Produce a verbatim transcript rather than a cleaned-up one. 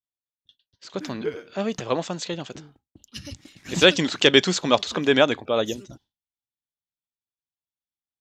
C'est quoi ton ah oui, tu es vraiment fan de Sky en fait. Et c'est vrai qu'ils nous cabait tous, qu'on meurt tous comme des merdes et qu'on perd la game.